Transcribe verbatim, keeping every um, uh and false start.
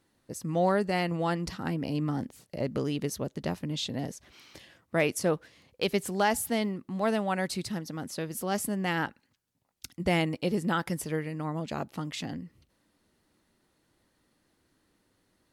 It's more than one time a month, I believe is what the definition is, right? So if it's less than more than one or two times a month, so if it's less than that, then it is not considered a normal job function.